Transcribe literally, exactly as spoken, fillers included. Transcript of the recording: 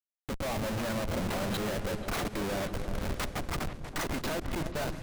If I type that